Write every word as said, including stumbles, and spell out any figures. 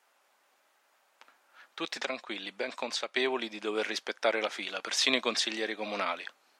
Tutti tranquilli, ben consapevoli di dover rispettare la fila, persino i consiglieri comunali.